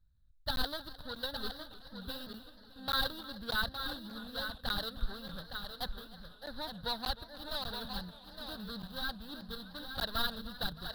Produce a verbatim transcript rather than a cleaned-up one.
College ਖੋਲ੍ਹਣ ਵਿੱਚ ਦੇਰੀ ਮਾੜੀ ਵਿਦਿਆਰਥੀ ਯੂਨੀਅਨ ਕਾਰਨ ਹੋਈ ਹੈ ਅਤੇ ਉਹ ਬਹੁਤ ਘਿਨਾਉਣੇ ਹਨ ਜੋ ਦੂਜਿਆਂ ਦੀ ਬਿਲਕੁਲ ਪਰਵਾਹ ਨਹੀਂ ਕਰਦੇ।